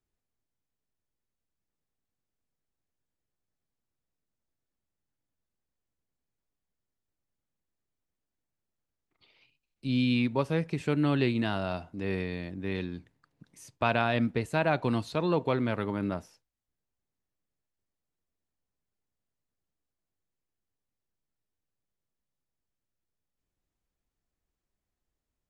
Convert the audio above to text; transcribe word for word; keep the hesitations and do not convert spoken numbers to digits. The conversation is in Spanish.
Y vos sabés que yo no leí nada de, de él. Para empezar a conocerlo, ¿cuál me recomendás?